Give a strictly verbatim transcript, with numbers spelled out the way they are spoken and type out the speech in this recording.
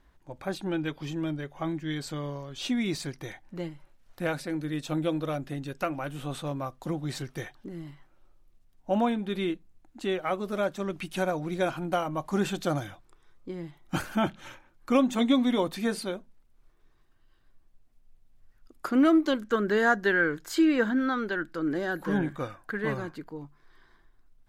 뭐 팔십 년대, 구십 년대 광주에서 시위 있을 때 네. 대학생들이 전경들한테 이제 딱 마주서서 막 그러고 있을 때 네. 어머님들이 이제 아그들아 절로 비켜라 우리가 한다 막 그러셨잖아요. 예. 그럼 전경들이 어떻게 했어요? 그놈들도 내 아들, 시위한 놈들도 내 아들. 그러니까요. 그래가지고 어.